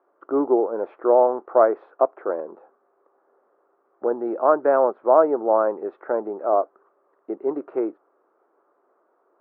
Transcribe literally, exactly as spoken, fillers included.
Google in a strong price uptrend. When the on-balance volume line is trending up, it indicates